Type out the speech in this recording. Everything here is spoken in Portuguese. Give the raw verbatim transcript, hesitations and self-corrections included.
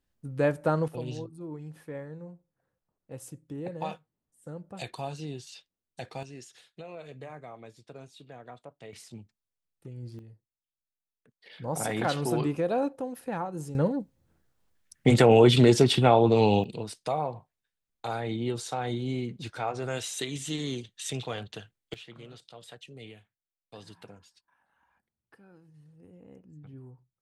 Deve estar no Pois famoso Inferno S P, é, né? qua- é Sampa. quase isso. É quase isso. Não, é B H, mas o trânsito de B H tá péssimo. Entendi. Nossa, Aí, cara, não sabia tipo, que era tão ferrado assim, não? então hoje mesmo eu tive aula no, no hospital, aí eu saí de casa era seis e cinquenta. Eu cheguei no hospital sete e meia, por causa do trânsito. Caraca, velho.